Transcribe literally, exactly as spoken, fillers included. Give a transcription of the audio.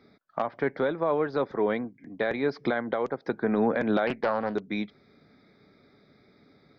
After twelve hours of rowing, Darius climbed out of the canoe and lied down on the beach.